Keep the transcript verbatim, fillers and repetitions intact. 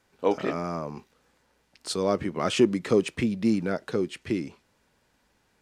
Okay. Um, so a lot of people, I should be Coach P D, not Coach P.